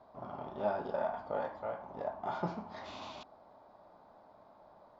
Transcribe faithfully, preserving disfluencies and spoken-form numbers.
uh ya ya correct correct ya